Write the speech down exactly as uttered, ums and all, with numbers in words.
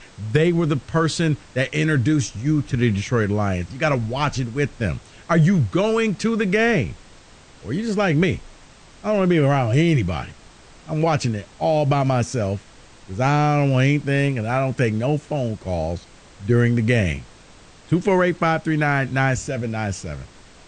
They were the person that introduced you to the Detroit Lions. You got to watch it with them. Are you going to the game? Or are you just like me? I don't want to be around anybody. I'm watching it all by myself because I don't want anything and I don't take no phone calls during the game. two four eight, five three nine, nine seven nine seven.